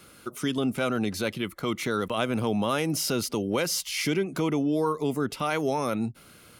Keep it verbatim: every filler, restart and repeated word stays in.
Friedland, founder and executive co-chair of Ivanhoe Mines, says the West shouldn't go to war over Taiwan.